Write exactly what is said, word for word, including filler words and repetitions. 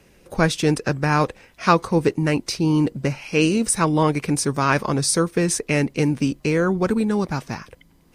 Questions about how COVID nineteen behaves, how long it can survive on a surface and in the air. What do we know about that?